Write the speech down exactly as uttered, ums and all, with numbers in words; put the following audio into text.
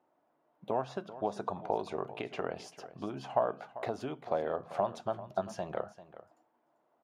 Dorsett was a composer, guitarist, blues harp, kazoo player, frontman and singer.